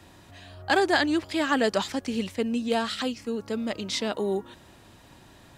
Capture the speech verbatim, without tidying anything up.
أراد أن يبقي على تحفته الفنية، حيث تم إنشاء